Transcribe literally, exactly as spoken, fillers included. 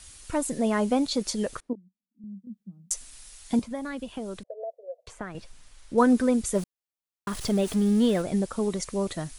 Presently I ventured to look forward, and then I beheld the loveliest sight, one glimpse of after make me kneel in the coldest water.